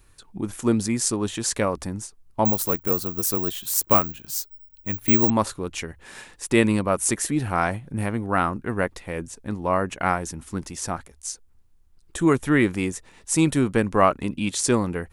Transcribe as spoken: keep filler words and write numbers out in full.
with flimsy siliceous skeletons, almost like those of the siliceous sponges, and feeble musculature, standing about six feet high and having round, erect heads and large eyes and flinty sockets. Two or three of these seem to have been brought in each cylinder,